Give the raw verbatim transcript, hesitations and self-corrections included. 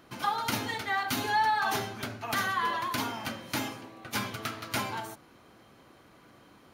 Open up your eyes.